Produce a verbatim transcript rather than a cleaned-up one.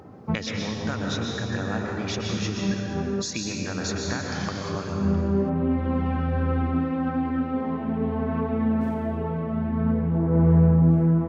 És molta la gent que treballa en aquest projecte, siguin de la ciutat o de fora.